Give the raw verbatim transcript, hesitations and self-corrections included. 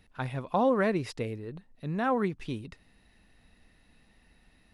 I have already stated, and now repeat,